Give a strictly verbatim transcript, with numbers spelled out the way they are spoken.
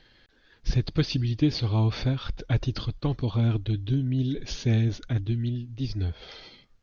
Cette possibilité sera offerte à titre temporaire de deux mille seize à deux mille dix-neuf.